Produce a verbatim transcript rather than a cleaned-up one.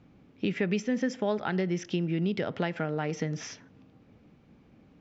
If your businesses fall under this scheme, you need to apply for a license.